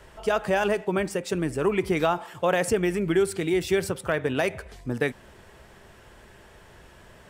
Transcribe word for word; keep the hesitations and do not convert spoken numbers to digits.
क्या ख्याल है कमेंट सेक्शन में जरूर लिखिएगा और ऐसे अमेजिंग वीडियोस के लिए शेयर, सब्सक्राइब एंड लाइक मिलते हैं।